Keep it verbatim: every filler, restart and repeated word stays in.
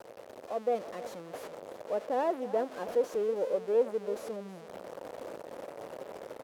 ɛbɛn akyɛnse. Wɔtaa dzi dɛm afahyɛ yi wɔ Obiradzi bosom mu.